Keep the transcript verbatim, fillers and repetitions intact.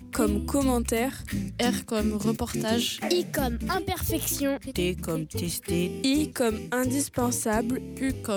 comme commentaire, R comme reportage, I comme imperfection, T comme testé, I comme indispensable, U comme